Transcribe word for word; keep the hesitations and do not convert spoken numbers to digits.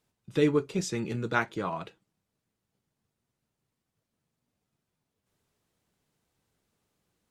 They were kissing in the backyard.